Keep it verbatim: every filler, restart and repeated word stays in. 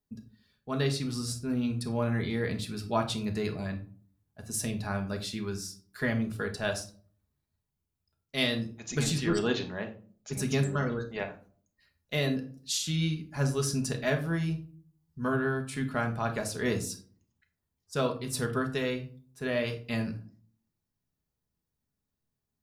One day she was listening to one in her ear and she was watching a Dateline at the same time, like she was cramming for a test. And it's against your religion, right? It's, it's against, against my religion. Yeah. And she has listened to every murder true crime podcast there is. So it's her birthday today, and